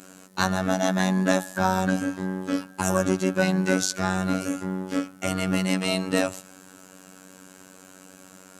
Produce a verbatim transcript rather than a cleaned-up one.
Anamanamende fani, awadi dipende scani, ene mene mende